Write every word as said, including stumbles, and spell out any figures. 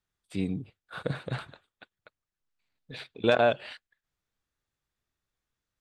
فين دي؟ لا.